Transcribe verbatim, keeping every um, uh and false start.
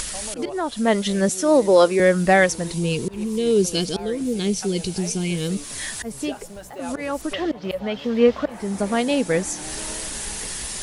Did not mention a syllable of your embarrassment to me when he knows that, alone and isolated as I am, I seek every opportunity of making the acquaintance of my neighbors.